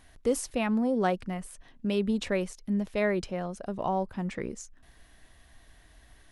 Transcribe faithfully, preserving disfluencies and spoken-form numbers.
This family likeness may be traced in the fairy tales of all countries.